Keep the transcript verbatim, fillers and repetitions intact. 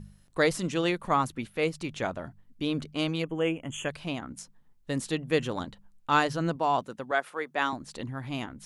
Grace and Julia Crosby faced each other, beamed amiably, and shook hands, then stood vigilant, eyes on the ball that the referee balanced in her hands.